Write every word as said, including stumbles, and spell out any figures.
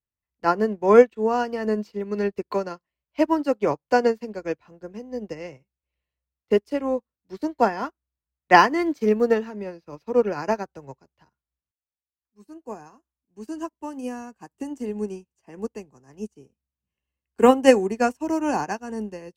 나는 뭘 좋아하냐는 질문을 듣거나 해본 적이 없다는 생각을 방금 했는데, 대체로 무슨 과야? 라는 질문을 하면서 서로를 알아갔던 것 같아. 무슨 과야? 무슨 학번이야? 같은 질문이 잘못된 건 아니지. 그런데 우리가 서로를 알아가는데